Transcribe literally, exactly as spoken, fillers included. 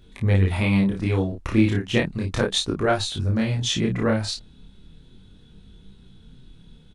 The committed hand of the old pleader gently touched the breast of the man she addressed.